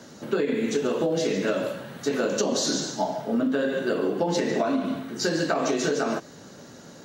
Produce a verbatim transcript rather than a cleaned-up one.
对于这个风险的这个重视哦，我们的风险管理，甚至到决策上。